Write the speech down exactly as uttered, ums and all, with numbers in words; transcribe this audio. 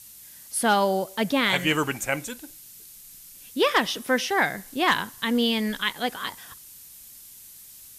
So again, have you ever been tempted? Yeah, for sure. Yeah. I mean, I like I,